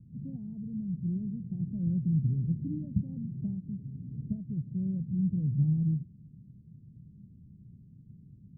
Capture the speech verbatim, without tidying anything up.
Você abre uma empresa e faça outra empresa. Cria só obstáculos para a pessoa, para o empresário.